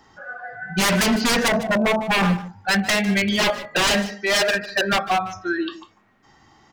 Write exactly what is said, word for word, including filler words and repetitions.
The Adventures of Sherlock Holmes contain many of Doyle's favorite Sherlock Holmes stories.